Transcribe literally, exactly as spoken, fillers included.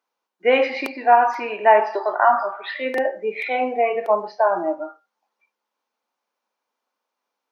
Deze situatie leidt tot een aantal verschillen die geen reden van bestaan hebben.